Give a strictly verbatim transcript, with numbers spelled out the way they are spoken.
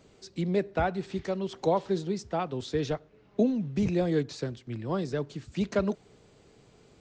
e metade fica nos cofres do Estado, ou seja, um bilhão e oitocentos milhões é o que fica no